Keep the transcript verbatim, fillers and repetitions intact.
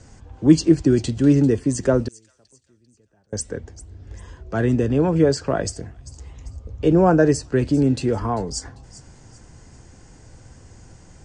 which if they were to do it in the physical, they were supposed to even get arrested. But in the name of Jesus Christ, anyone that is breaking into your house,